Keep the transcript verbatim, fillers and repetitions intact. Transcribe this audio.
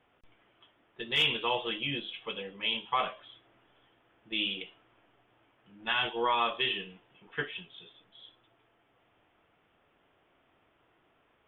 The name is also used for their main products, the Nagravision encryption systems.